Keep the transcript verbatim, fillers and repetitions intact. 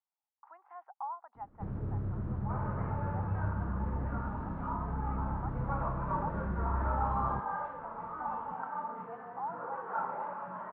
Quince has all the jet set essentials for work.